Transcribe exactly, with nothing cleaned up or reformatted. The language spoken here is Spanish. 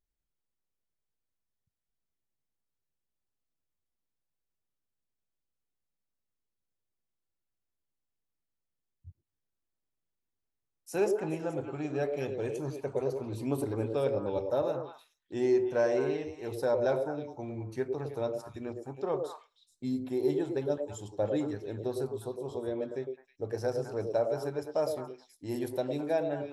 ¿Sabes que a mí la mejor idea que me parece, no sé si te acuerdas cuando hicimos el evento de la novatada, eh, traer, eh, o sea, hablar con, con ciertos restaurantes que tienen food trucks y que ellos vengan con sus parrillas? Entonces nosotros obviamente lo que se hace es rentarles el espacio y ellos también ganan